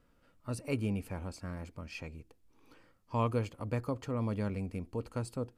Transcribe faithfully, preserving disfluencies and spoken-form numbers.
az egyéni felhasználásban segít. Hallgasd a Bekapcsol a Magyar LinkedIn podcastot